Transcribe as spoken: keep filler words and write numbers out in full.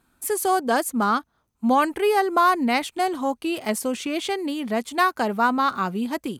ઓગણીસસો દસમાં મોન્ટ્રિયલમાં national hockey એસોસિએશનની રચના કરવામાં આવી હતી.